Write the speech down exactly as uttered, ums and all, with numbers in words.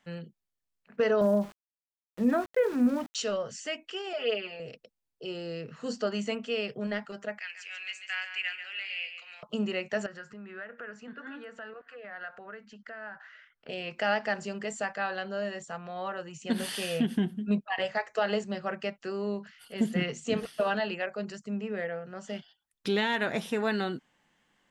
Mm, pero no sé mucho. Sé que eh, justo dicen que una que otra canción está tirándole como indirectas a Justin Bieber, pero siento que Ujú. ya es algo que a la pobre chica, eh, cada canción que saca hablando de desamor o diciendo que mi pareja actual es mejor que tú, este, siempre lo van a ligar con Justin Bieber o no sé. Claro, es que bueno.